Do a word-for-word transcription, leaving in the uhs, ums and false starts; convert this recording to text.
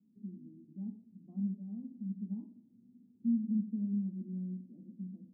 to the exec, Bonneville, come to that. He's been sharing my videos ever since I